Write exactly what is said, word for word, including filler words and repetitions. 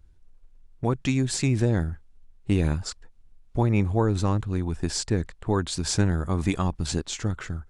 "What do you see there?" he asked, pointing horizontally with his stick towards the center of the opposite structure.